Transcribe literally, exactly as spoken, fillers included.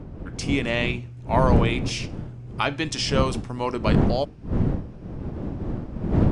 or T N A, R O H. I've been to shows promoted by all